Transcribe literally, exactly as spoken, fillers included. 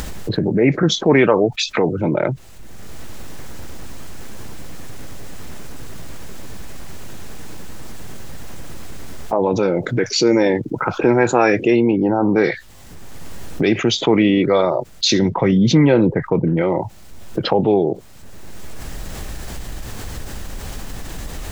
뭐 메이플 스토리라고 혹시 들어보셨나요? 아, 맞아요. 그 넥슨의 같은 회사의 게임이긴 한데, 메이플 스토리가 지금 거의 이십 년이 됐거든요. 저도